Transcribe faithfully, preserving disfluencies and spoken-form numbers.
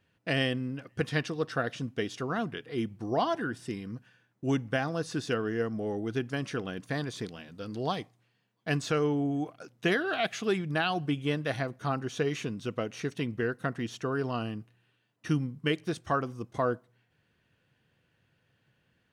and potential attractions based around it. A broader theme would balance this area more with Adventureland, Fantasyland, and the like. And so they're actually now begin to have conversations about shifting Bear Country's storyline to make this part of the park